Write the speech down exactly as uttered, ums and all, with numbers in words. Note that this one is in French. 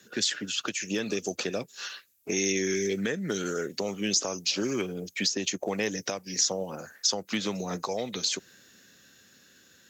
que ce que tu viens d'évoquer là. Et euh, même euh, dans une salle de jeu, euh, tu sais, tu connais, les tables, ils sont, euh, sont plus ou moins grandes. Sur...